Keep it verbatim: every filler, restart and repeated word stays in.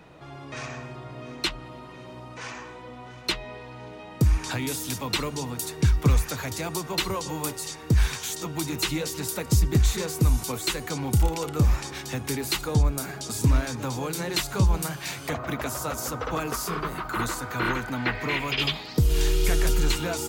А если попробовать, просто хотя бы попробовать? Что будет, если стать себе честным по всякому поводу? Это рискованно, знаю, довольно рискованно. Как прикасаться пальцами к высоковольтному проводу. Как отрезвляться